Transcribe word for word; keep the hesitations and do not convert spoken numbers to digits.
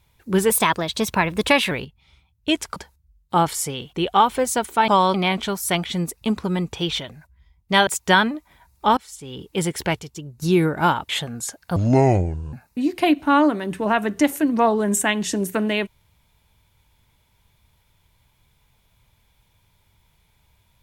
was established as part of the Treasury. It's called O F S I, the Office of Financial Sanctions Implementation. Now that's done, O F S I is expected to gear up sanctions alone. The U K Parliament will have a different role in sanctions than they have